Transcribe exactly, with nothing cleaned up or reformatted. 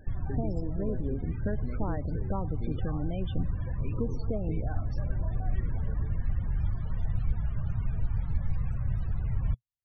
Paul radiated first pride and dogged determination. Disdain.